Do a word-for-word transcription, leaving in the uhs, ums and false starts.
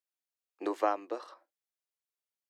november